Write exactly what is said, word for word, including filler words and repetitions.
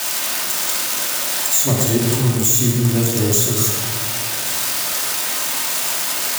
Смотреть фильм для взрослых.